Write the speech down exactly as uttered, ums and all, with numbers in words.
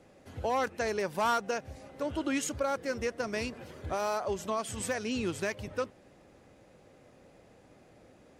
horta elevada, então tudo isso para atender também uh, os nossos velhinhos, né, que tanto